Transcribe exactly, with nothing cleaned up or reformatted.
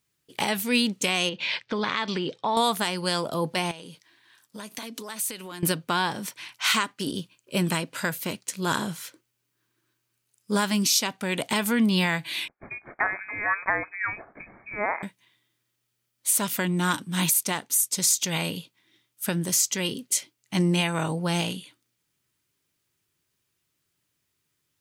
Every day, gladly all thy will obey, like thy blessed ones above, happy in thy perfect love. Loving shepherd ever near, suffer not my steps to stray from the straight and narrow way.